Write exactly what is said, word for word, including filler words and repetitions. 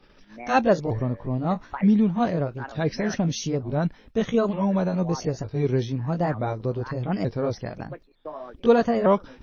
قبل از بحران کرونا میلیون‌ها عراقی که اکثرشون هم شیعه بودن به خیابون‌ها اومدن و به سیاست‌های رژیم‌ها در بغداد و تهران اعتراض کردند. دولت عراق